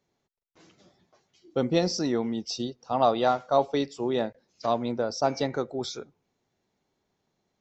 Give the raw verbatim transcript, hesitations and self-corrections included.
本片是由米奇、唐老鸭、高飞主演着名的三剑客故事。